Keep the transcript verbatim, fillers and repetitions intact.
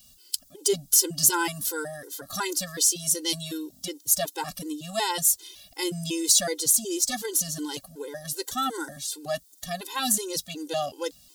did some design for, for clients overseas, and then you did stuff back in the U S, and you started to see these differences in, like, where's the commerce? What kind of housing is being built? What